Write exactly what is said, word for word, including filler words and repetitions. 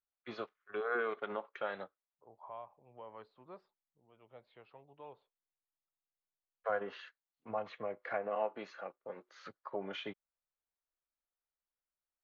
Wie so Flöhe oder noch kleiner. Oha, und woher weißt du das? Weil du kennst dich ja schon gut aus. Weil ich manchmal keine Hobbys habe und komische